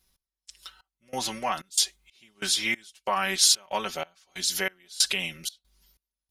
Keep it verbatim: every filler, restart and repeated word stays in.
More than once, he was used by Sir Oliver for his various schemes.